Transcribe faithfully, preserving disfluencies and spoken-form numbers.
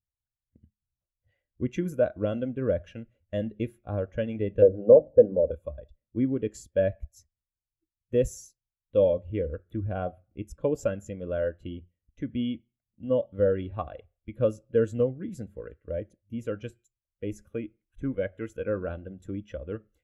We choose that random direction, and if our training data has not been modified, we would expect this dog here to have its cosine similarity to be not very high, because there's no reason for it, right? These are just basically two vectors that are random to each other,